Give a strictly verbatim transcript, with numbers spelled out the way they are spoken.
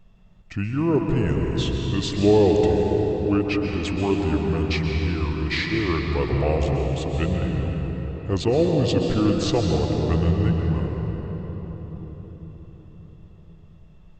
To Europeans, this loyalty, which it is worthy of mention here is shared by the Muslims of India, has always appeared somewhat of an enigma.